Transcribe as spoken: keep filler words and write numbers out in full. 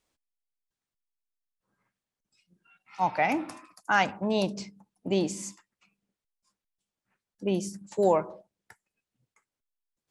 Okay, I need this, this for